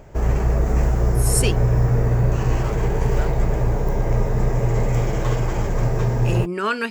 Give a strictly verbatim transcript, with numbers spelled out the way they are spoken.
Sí. Eh, no, no